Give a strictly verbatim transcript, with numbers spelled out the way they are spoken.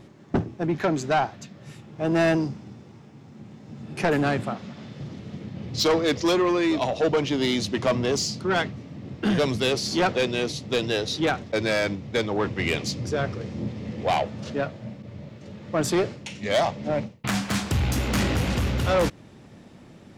and becomes that. And then cut a knife out. So it's literally a whole bunch of these become this? Correct. Becomes this, yep. then this, then this, yeah. and then then the work begins. Exactly. Wow. Yeah. Want to see it? Yeah. All right. Oh.